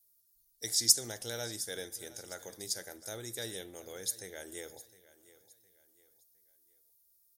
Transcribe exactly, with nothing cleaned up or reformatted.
Existe una clara diferencia entre la cornisa cantábrica y el noroeste gallego.